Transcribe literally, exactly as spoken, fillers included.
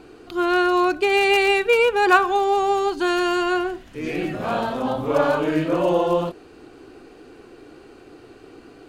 Au gué, vive la rose, il va en voir une autre.